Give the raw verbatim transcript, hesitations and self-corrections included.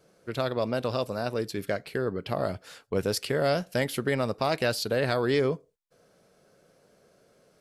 To talk about mental health and athletes, we've got Kira Batara with us. Kira, thanks for being on the podcast today. How are you?